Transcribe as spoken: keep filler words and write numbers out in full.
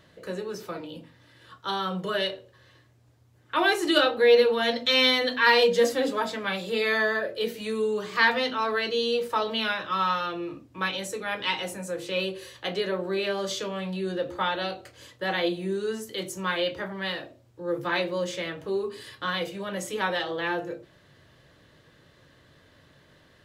because it was funny. Um, but I wanted to do an upgraded one, and I just finished washing my hair. If you haven't already, follow me on um, my Instagram at Essence of Shay. I did a reel showing you the product that I used. It's my Peppermint Revival shampoo. Uh, if you want to see how that lather